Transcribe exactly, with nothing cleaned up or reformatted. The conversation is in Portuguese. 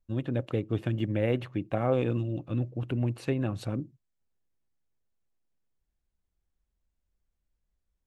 muito, né? Porque é questão de médico e tal, eu não, eu não curto muito isso aí não, sabe?